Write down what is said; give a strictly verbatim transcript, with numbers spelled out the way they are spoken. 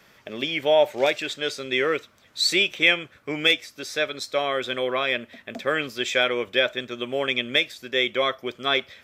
and leave off righteousness in the earth. Seek him who makes the seven stars in Orion, and turns the shadow of death into the morning, and makes the day dark with night,